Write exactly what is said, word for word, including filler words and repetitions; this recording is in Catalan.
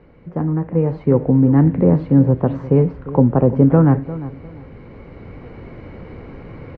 En una creació combinant creacions de tercers, com per exemple un artista.